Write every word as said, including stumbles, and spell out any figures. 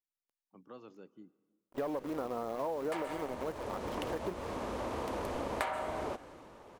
براذرز اكيد. يلا بينا. انا اه يلا بينا انا موافق، ما عنديش مشاكل.